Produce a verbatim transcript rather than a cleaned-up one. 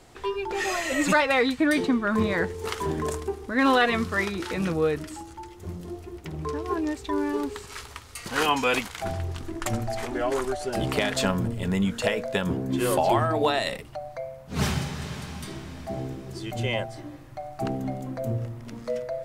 You can get away. He's right there. You can reach him from here. We're gonna let him free in the woods. Come on, Mister Mouse. Hang on, buddy. It's gonna be all over soon. You catch them and then you take them Chill, far too. away. This is your chance.